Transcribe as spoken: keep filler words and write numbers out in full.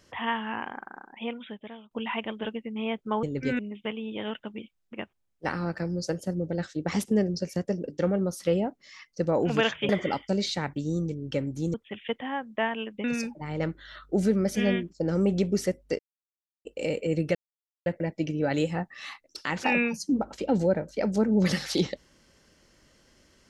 هي المسيطرة على كل حاجة لدرجة إن هي تموت. اللي بيحصل بالنسبة لي غير طبيعي بجد. لا هو كان مسلسل مبالغ فيه. بحس ان المسلسلات الدراما المصريه بتبقى اوفر مبالغ فيه مثلا في الابطال الشعبيين الجامدين سلفتها ده اللي في مم. العالم، اوفر مثلا مم. في ان هم يجيبوا ست آه، رجاله كلها بتجري عليها. عارفه، مم. بحس إن بقى في افوره في افوره مبالغ فيها.